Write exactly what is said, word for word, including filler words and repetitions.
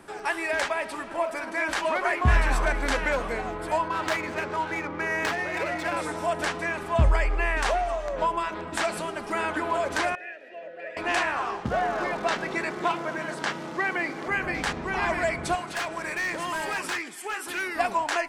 I need everybody to report to the dance floor right now. Just stepped in the building. All my ladies that don't need a man, got a job, report to the dance floor right now. All my dress on the ground, report to the dance floor right now. We're about to get it popping in this. Remy, Remy, Remy. I already told y'all what it is, man. Swizzy, Swizzy. Y'all gonna make